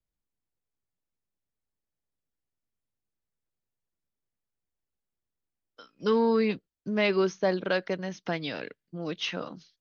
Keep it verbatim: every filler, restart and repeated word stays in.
Uy, me gusta el rock en español, mucho.